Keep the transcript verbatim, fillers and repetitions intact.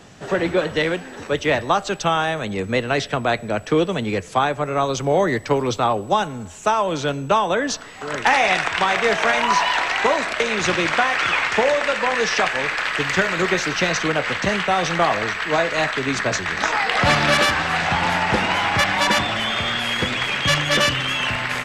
Pretty good, David. But you had lots of time, and you've made a nice comeback and got two of them, and you get five hundred dollars more. Your total is now one thousand dollars. And, my dear friends, both teams will be back for the bonus shuffle to determine who gets the chance to win up to ten thousand dollars right after these messages.